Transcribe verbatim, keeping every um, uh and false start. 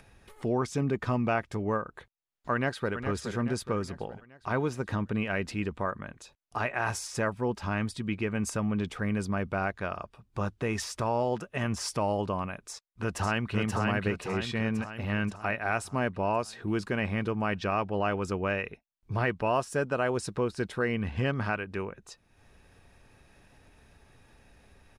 Force him to come back to work. Our next Reddit Our post next is from next Disposable. Next next I was the company I T department. I asked several times to be given someone to train as my backup, but they stalled and stalled on it. The time came the time, for my vacation, time, time, and time, I asked my boss who was going to handle my job while I was away. My boss said that I was supposed to train him how to do it.